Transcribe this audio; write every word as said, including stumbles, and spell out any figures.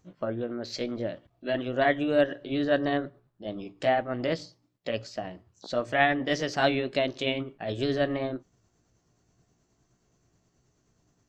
for your messenger. When you write your username, then you tap on this text sign. So friend, this is how you can change a username